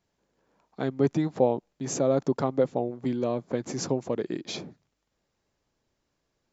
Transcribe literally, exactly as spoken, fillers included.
I am waiting for Misael to come back from Villa Francis Home for The Aged